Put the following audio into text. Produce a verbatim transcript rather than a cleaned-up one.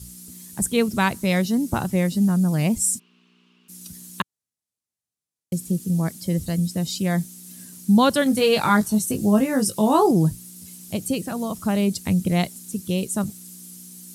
A scaled back version, but a version nonetheless. Is taking work to the Fringe this year. Modern day artistic warriors all. It takes a lot of courage and grit to get some